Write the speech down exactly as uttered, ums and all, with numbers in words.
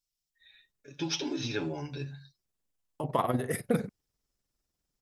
Tu costumas ir aonde? Opa, olha,